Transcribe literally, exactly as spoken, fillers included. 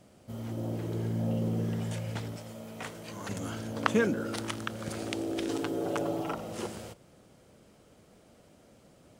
On the tender.